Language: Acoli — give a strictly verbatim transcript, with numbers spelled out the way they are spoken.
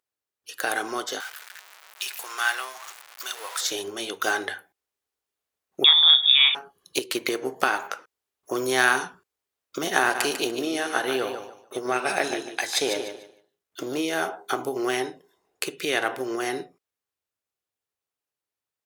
i Karamoja i kumalo me wok ceng me Uganda. I Kidebu Park unya me aki i mia aryo i mwaka alip acel mia abungwen ki pier abungwen